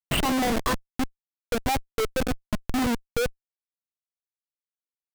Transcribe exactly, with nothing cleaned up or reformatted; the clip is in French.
femelle